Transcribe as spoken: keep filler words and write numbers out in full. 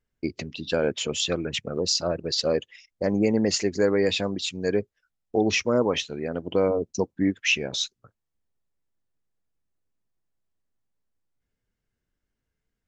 Eğitim, ticaret, sosyalleşme vesaire vesaire. Yani yeni meslekler ve yaşam biçimleri oluşmaya başladı. Yani bu da çok büyük bir şey aslında.